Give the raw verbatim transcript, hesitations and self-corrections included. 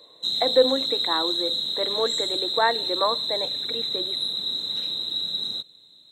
Ebbe molte cause, per molte delle quali Demostene scrisse di